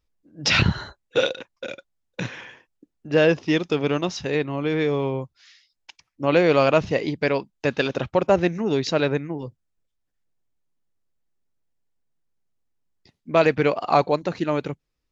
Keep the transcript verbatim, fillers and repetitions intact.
Ya, ya es cierto, pero no sé, no le veo, no le veo la gracia. Y pero te teletransportas desnudo y sales desnudo. Vale, pero ¿a cuántos kilómetros